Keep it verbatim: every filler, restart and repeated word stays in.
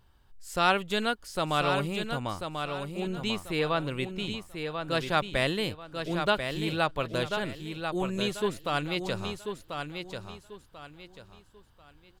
सार्वजनक समारोहें थमां उं'दी सेवानिवृत्ति कशा पैह्‌लें उं'दा खीरला प्रदर्शन उन्नी सौ सतानुएं च हा।